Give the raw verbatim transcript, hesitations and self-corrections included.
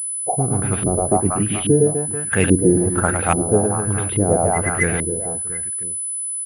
unverfasste Gedichte, religiöse Traktate und Theaterstücke.